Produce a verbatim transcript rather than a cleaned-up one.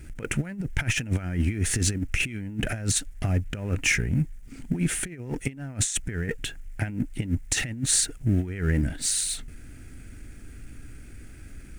But when the passion of our youth is impugned as idolatry, we feel in our spirit an intense weariness.